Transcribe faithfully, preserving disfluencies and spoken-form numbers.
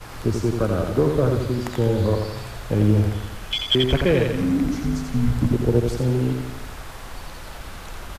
Jestli pana Rudolfa Hrstýského je, je také podepsaný